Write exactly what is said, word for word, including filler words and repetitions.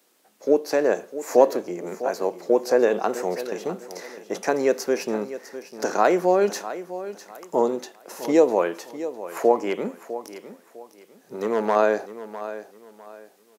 pro Zelle vorzugeben, also pro Zelle in Anführungsstrichen. Ich kann hier zwischen drei Volt und vier Volt vorgeben. Nehmen wir mal